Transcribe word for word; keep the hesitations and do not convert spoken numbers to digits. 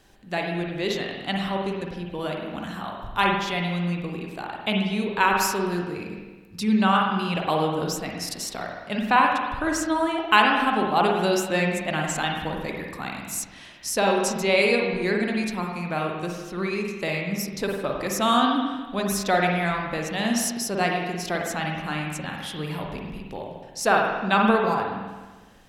that you envision and helping the people that you want to help. I genuinely believe that. And you absolutely do not need all of those things to start. In fact, personally, I don't have a lot of those things and I sign four-figure clients. So today we are going to be talking about the three things to focus on when starting your own business so that you can start signing clients and actually helping people. So number one,